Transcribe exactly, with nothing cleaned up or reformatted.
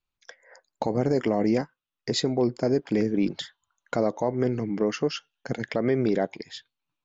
Cobert de glòria, és envoltat de pelegrins, cada cop més nombrosos, que reclamen miracles.